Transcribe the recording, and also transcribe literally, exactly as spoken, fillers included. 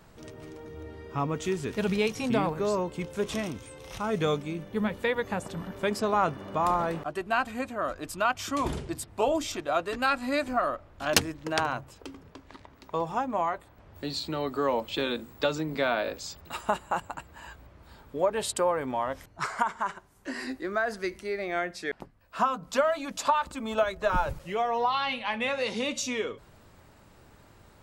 How much is it? It'll be eighteen dollars. Here you go. Keep the change. Hi, doggy. You're my favorite customer. Thanks a lot. Bye. I did not hit her. It's not true. It's bullshit. I did not hit her. I did not. Oh, hi, Mark. I used to know a girl. She had a dozen guys. What a story, Mark. You must be kidding, aren't you? How dare you talk to me like that? You are lying. I never hit you.